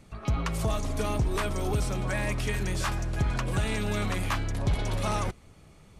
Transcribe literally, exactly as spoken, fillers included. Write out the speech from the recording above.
Fucked up liver with some bad kidneys. Lean with me. Pop